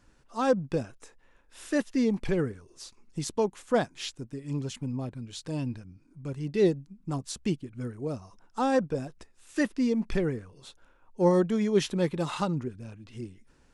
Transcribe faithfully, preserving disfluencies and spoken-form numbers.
I bet fifty imperials. He spoke French that the Englishman might understand him, but he did not speak it very well. I bet fifty imperials. Or do you wish to make it a hundred? Added he.